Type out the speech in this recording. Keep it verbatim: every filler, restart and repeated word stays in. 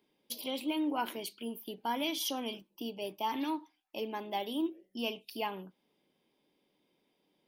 Los tres lenguajes principales son el tibetano, el mandarín y el qiang.